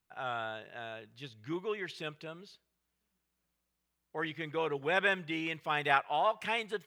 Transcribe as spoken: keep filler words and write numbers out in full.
uh, uh, just Google your symptoms, or you can go to WebMD and find out all kinds of